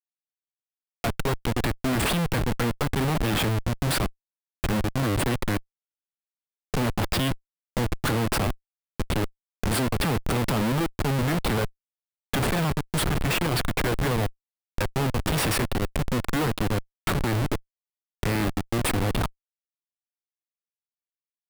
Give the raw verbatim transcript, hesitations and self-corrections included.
Le film t'accompagne pas tellement, mais j'aime beaucoup ça. J'aime beaucoup le fait que dans la partie, on te présente ça. Dans une partie, on te présente un autre point de vue qui va te faire un peu plus réfléchir à ce que tu as vu avant. La seconde partie, c'est celle qui va tout conclure et qui va tout résoudre. Et tu vas dire.